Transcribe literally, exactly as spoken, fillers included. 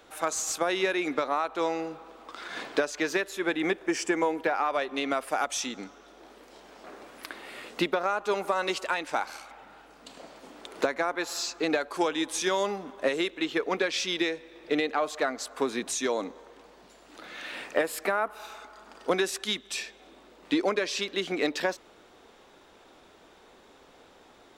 fast zweijährigen Beratungen das Gesetz über die Mitbestimmung der Arbeitnehmer verabschieden. Die Beratung war nicht einfach. Da gab es in der Koalition erhebliche Unterschiede in den Ausgangspositionen. Es gab und es gibt die unterschiedlichen Interessen